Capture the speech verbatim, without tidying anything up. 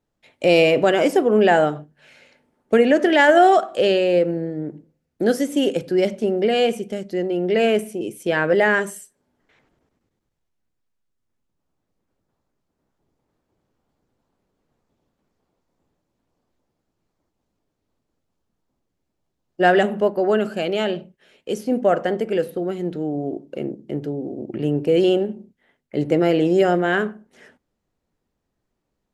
Eh, bueno, eso por un lado. Por el otro lado, em, no sé si estudiaste inglés, si estás estudiando inglés, si, si hablas. Lo hablas un poco, bueno, genial. Es importante que lo sumes en tu, en, en tu LinkedIn, el tema del idioma.